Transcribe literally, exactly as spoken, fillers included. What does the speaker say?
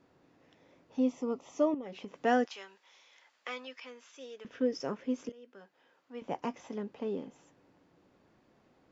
He's worked so much with Belgium, and you can see the fruits of his labor with the excellent players.